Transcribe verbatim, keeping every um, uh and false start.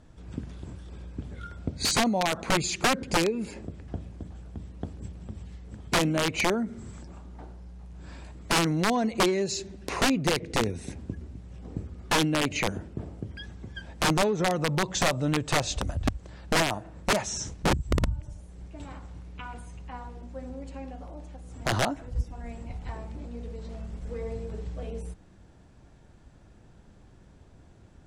Some are prescriptive in nature, and one is predictive in nature. And those are the books of the New Testament. Now, yes? I was going to ask, um, when we were talking about the Old Testament, uh-huh. I was just wondering, um, in your division, where you would place